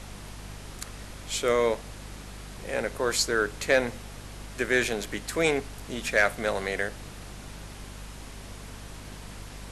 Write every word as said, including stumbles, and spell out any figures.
So, and of course there are ten divisions between each half millimeter.